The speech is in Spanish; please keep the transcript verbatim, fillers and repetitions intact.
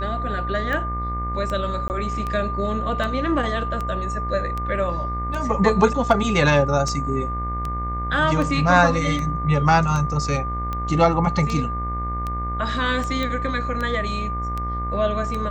relacionado con la playa, pues a lo mejor y sí Cancún, o también en Vallarta también se puede, pero... No, voy, te... voy con familia, la verdad, así que... Ah, yo, pues sí, mi madre, mi hermano, entonces quiero algo más tranquilo. Sí. Ajá, sí, yo creo que mejor Nayarit o algo así más.